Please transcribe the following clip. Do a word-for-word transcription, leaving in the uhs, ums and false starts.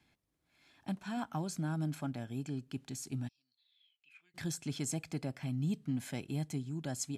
Ein paar Ausnahmen von der Regel gibt es immerhin. Die frühchristliche Sekte der Kainiten verehrte Judas wie